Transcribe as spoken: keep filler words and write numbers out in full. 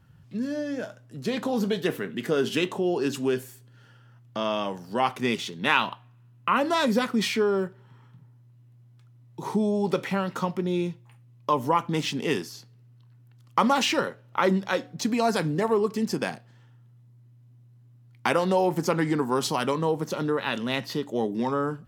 Yeah, J. Cole's a bit different because J. Cole is with uh, Roc Nation. Now, I'm not exactly sure who the parent company of Roc Nation is. I'm not sure. I, I to be honest, I've never looked into that. I don't know if it's under Universal. I don't know if it's under Atlantic or Warner